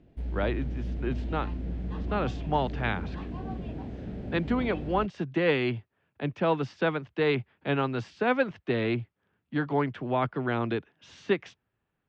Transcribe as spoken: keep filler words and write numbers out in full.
right? It's, it's, it's not it's not a small task. And doing it once a day until the seventh day, and on the seventh day, you're going to walk around it six